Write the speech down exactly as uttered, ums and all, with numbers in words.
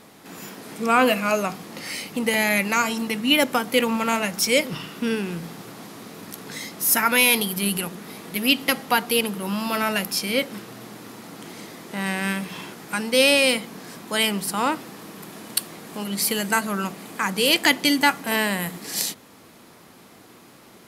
வாங்க ஹாலாம். இந்த நான் இந்த வீடை பார்த்து ரொம்ப நாள் ஆச்சு. ம் செமையாக இன்றைக்கி ஜெயிக்கிறோம். இந்த வீட்டை பார்த்தே எனக்கு ரொம்ப நாள் ஆச்சு. அதே ஒரே நிமிஷம் உங்களுக்கு சில தான் சொல்லணும். அதே கட்டில் தான்.